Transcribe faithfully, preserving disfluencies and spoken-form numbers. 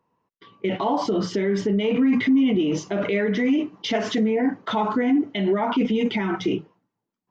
It also serves the neighboring communities of Airdrie, Chestermere, Cochrane, and Rocky View County.